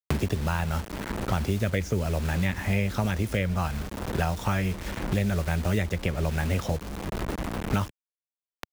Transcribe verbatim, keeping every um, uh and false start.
คิดถึงบ้านเนาะก่อนที่จะไปสู่อารมณ์นั้นเนี่ยให้เข้ามาที่เฟรมก่อนแล้วค่อยเล่นอารมณ์นั้นเพราะอยากจะเก็บอารมณ์นั้นให้ครบ